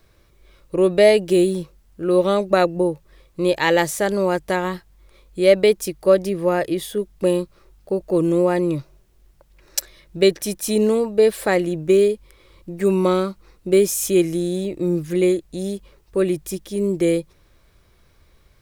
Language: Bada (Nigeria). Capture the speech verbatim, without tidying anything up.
Robert-Guèye, Laurent Gbagbo ni Alassane Ouattara yɛbɛ ti Côte d'Ivoire i su kpɛn kokonu waniɔ. Be titinu be fali be juman be sieliyi nvle i politiki ndɛ